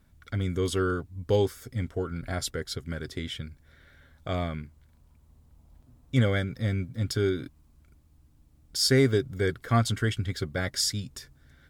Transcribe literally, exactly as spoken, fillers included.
I mean, those are both important aspects of meditation. Um, you know, and, and, and to say that, that concentration takes a back seat